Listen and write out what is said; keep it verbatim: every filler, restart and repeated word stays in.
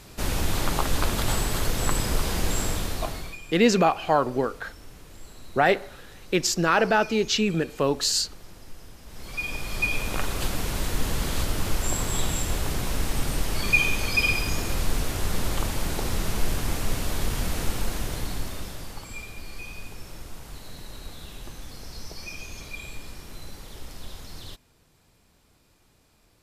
It is about hard work, right? It's not about the achievement, folks.